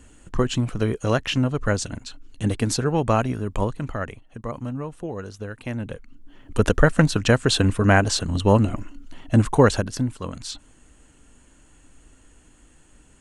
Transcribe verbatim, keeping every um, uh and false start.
approaching for the election of a president, and a considerable body of the Republican Party had brought Monroe forward as their candidate. But the preference of Jefferson for Madison was well known, and of course had its influence.